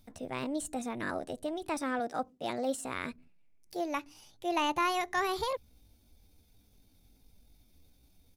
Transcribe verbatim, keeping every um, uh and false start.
hyvä ja mistä sä nautit ja mitä sä haluat oppia lisää. Kyllä, kyllä ja tää ei ole kauhean helppo.